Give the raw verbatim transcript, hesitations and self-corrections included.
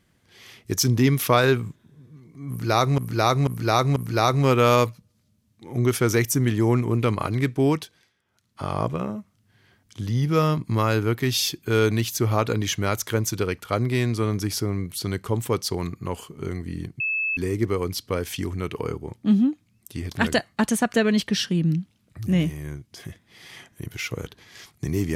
Jetzt in dem Fall lagen, lagen, lagen, lagen wir da ungefähr sechzehn Millionen unterm Angebot, aber lieber mal wirklich äh, nicht zu hart an die Schmerzgrenze direkt rangehen, sondern sich so, so eine Komfortzone noch irgendwie läge bei uns bei vierhundert Euro. Mhm. Die hätten ach, da, ach, das habt ihr aber nicht geschrieben. Nee. Nee, nee bescheuert. Nee, nee, wir